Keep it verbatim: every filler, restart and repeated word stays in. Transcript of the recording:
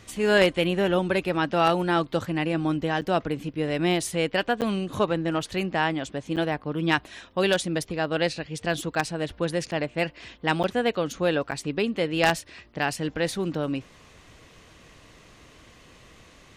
Ha sido detenido el hombre que mató a una octogenaria en Monte Alto a principio de mes. Se trata de un joven de unos treinta años, vecino de A Coruña. Hoy los investigadores registran su casa después de esclarecer la muerte de Consuelo, casi veinte días tras el presunto homicidio.